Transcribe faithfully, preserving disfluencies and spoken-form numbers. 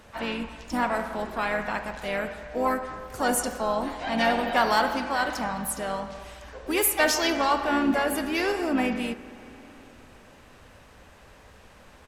To have our full choir back up there, or close to full. I know we've got a lot of people out of town still. We especially welcome those of you who may be